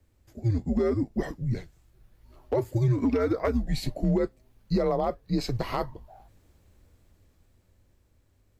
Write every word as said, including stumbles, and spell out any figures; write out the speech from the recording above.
inuu ogaado wax uu yahay qofku inuu ogaado cadowgiisa koowaad iyo labaad iyo saddexaadba